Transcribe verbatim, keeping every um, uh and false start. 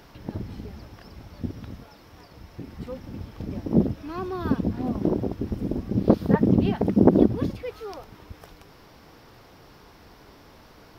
Мама! Как тебе? Я кушать хочу.